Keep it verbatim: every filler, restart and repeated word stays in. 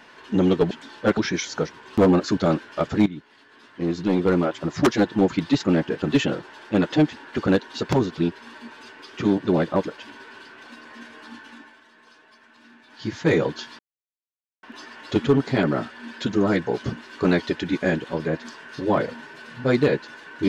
намного больше, скажем. Norman Sultan Afridi is doing very much unfortunate move. He disconnected conditioner and attempted to connect supposedly to the white outlet. He failed to turn camera to the light bulb connected to the end of that wire. By that, we